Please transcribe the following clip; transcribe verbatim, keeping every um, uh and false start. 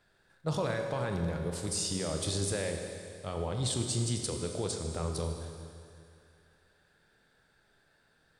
那后来包含你们两个夫妻啊，就是在呃往艺术经济走的过程当中，